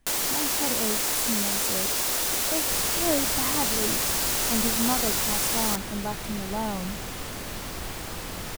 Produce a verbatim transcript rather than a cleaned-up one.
My head ached immensely. Ached very badly, and his mother passed on and left him alone.